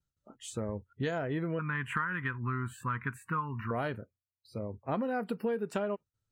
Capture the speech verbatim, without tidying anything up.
So, yeah, even when they try to get loose, like, it's still driving. So, I'm going to have to play the title.